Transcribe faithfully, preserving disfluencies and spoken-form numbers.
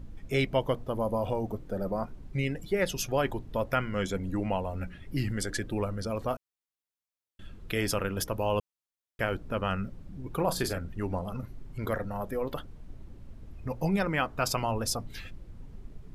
ei pakottavaa, vaan houkuttelevaa, niin Jeesus vaikuttaa tämmöisen Jumalan ihmiseksi tulemiselta keisarillista valtaa käyttävän klassisen Jumalan inkarnaatiolta. No ongelmia tässä mallissa.